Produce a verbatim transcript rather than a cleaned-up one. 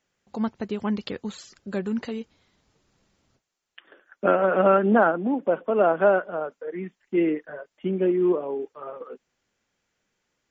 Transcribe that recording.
حکومت په دې غونډه کې اوس ګډون کوي؟ نه، موږ په خپل هغه دریځ کې ټینګ یو او